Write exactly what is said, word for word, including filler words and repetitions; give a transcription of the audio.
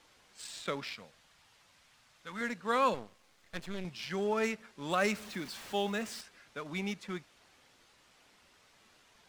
social. That we are to grow and to enjoy life to its fullness, that we need to